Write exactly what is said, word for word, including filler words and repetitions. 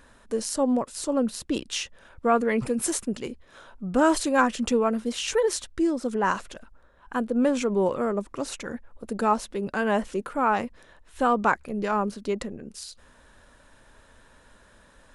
this somewhat solemn speech rather inconsistently, bursting out into one of his shrillest peals of laughter, and the miserable Earl of Gloucester, with a gasping, unearthly cry, fell back in the arms of the attendants.